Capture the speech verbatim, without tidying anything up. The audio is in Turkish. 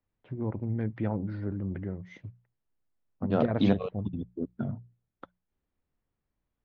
Gördüm ve bir an üzüldüm biliyor musun? Hani Ya gerçekten. inanılmaz bir video ya.